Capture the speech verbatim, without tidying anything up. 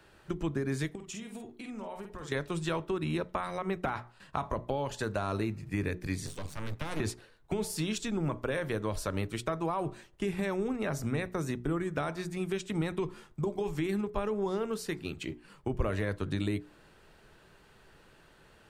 do Poder Executivo e nove projetos de autoria parlamentar. A proposta da Lei de Diretrizes Orçamentárias consiste numa prévia do orçamento estadual que reúne as metas e prioridades de investimento do governo para o ano seguinte. O projeto de lei